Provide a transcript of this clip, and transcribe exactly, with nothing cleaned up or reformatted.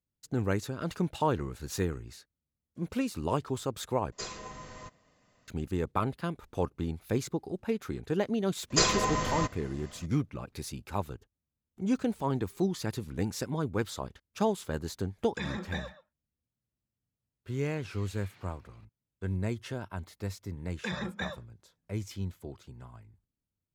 narrator and compiler of the series. Please like or subscribe to me via Bandcamp, Podbean, Facebook or Patreon to let me know speeches or time periods you'd like to see covered. You can find a full set of links at my website, charles featherston dot U K. Pierre-Joseph Proudhon, The Nature and Destination of Government, eighteen forty-nine.